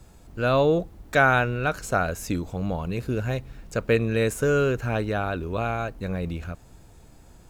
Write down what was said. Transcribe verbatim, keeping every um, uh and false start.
แล้วการรักษาสิวของหมอนี่คือให้จะเป็นเลเซอร์ทายาหรือว่ายังไงดีครับ